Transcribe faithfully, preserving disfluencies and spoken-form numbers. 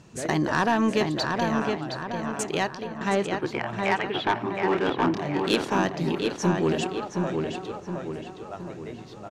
es einen Adam gibt, einen Adam gibt, der Erdling heißt, der von Erde geschaffen wurde, und eine Eva, die symbolisch, symbolisch, symbolisch.